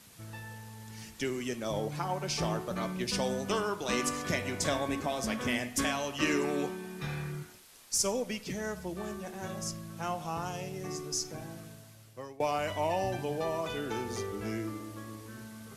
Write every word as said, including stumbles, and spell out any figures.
Do you know how to sharpen up your shoulder blades? Can you tell me, cause I can't tell you? So be careful when you ask, how high is the sky? Or why all the water is blue?